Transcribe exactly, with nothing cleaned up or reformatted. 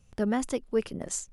Domestic weakness.